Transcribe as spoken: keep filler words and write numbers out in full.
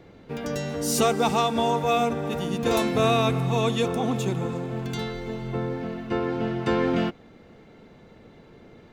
سر به هم آورد دیدم برگ‌های غنچه را،